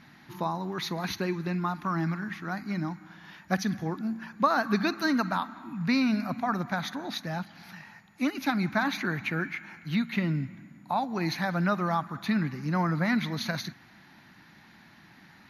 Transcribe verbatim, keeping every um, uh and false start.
follower, so I stay within my parameters, right? You know, that's important. But the good thing about being a part of the pastoral staff, anytime you pastor a church, you can always have another opportunity. You know, an evangelist has to